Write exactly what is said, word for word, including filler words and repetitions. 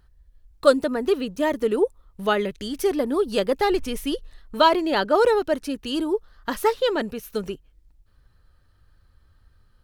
కొంతమంది విద్యార్థులు వాళ్ళ టీచర్లను ఎగతాళి చేసి, వారిని అగౌరవపరిచే తీరు అసహ్యమనిపిస్తుంది.